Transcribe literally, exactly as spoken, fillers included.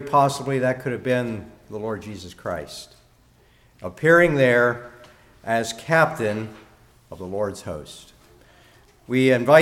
Possibly that could have been the Lord Jesus Christ, appearing there as captain of the Lord's host. We invite